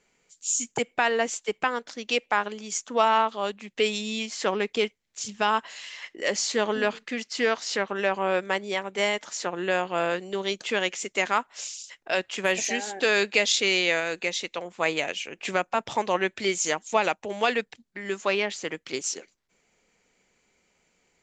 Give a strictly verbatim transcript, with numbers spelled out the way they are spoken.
Si t'es pas là, si t'es pas intrigué par l'histoire euh, du pays sur lequel tu vas, euh, sur leur culture, sur leur euh, manière d'être, sur leur euh, nourriture, et cetera, euh, tu vas Eh juste ben, euh, gâcher, euh, gâcher ton voyage. Tu vas pas prendre le plaisir. Voilà, pour moi, le, le voyage, c'est le plaisir.